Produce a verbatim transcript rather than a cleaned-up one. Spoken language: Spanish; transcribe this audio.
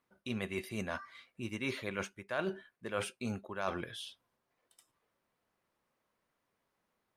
y Medicina y dirige el Hospital de los Incurables.